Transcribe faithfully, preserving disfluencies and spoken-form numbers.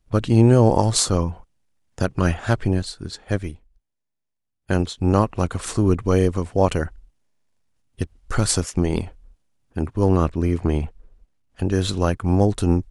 But you know also that my happiness is heavy, and not like a fluid wave of water. It presseth me, and will not leave me, and is like molten